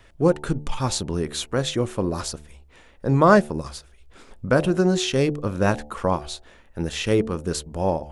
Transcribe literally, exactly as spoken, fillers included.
What could possibly express your philosophy and my philosophy better than the shape of that cross and the shape of this ball